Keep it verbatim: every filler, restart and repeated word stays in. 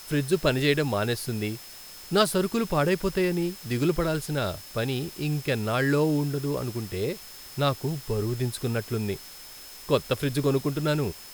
Fridge పనిచేయడం మానేస్తుంది, నా సరుకులు పాడైపోతాయని దిగులు పడాల్సిన పని ఇంకెన్నాళ్ళో ఉండదు అనుకుంటే నాకు బరువు దించుకున్నట్లుంది. కొత్త ఫ్రిజ్ కొనుక్కుంటున్నాను.